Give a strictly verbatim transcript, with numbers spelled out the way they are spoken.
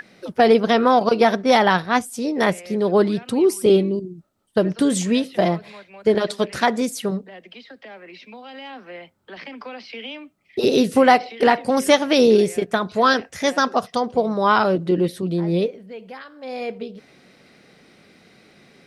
Il fallait vraiment regarder à la racine, à ce qui nous relie tous, et nous sommes tous juifs, euh, c'est notre tradition. Et il faut la, la conserver, et c'est un point très important pour moi euh, de le souligner.